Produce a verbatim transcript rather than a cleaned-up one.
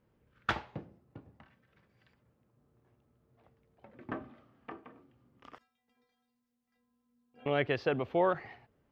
Like I said before,